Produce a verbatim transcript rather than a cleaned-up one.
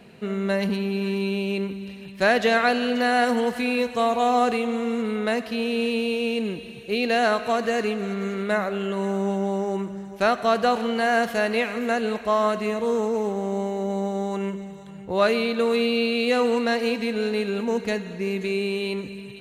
مهين فجعلناه في قرار مكين إلى قدر معلوم فقدرنا فنعم القادرون ويل يومئذ للمكذبين